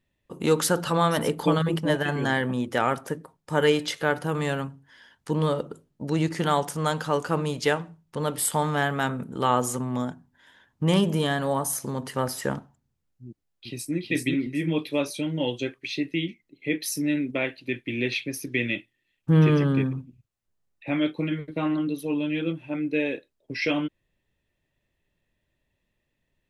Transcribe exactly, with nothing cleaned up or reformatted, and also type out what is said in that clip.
Yoksa tamamen Çok ekonomik uzun nedenler sürüyordu. miydi? Artık parayı çıkartamıyorum. Bunu bu yükün altından kalkamayacağım. Buna bir son vermem lazım mı? Neydi yani o asıl motivasyon? Kesinlikle bir, bir motivasyonla olacak bir şey değil. Hepsinin belki de birleşmesi beni tetikledi. Hmm, Hem ekonomik anlamda zorlanıyordum hem de koşu